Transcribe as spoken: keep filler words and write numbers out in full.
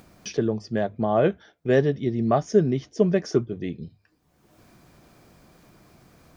Alleinstellungsmerkmal werdet ihr die Masse nicht zum Wechsel bewegen.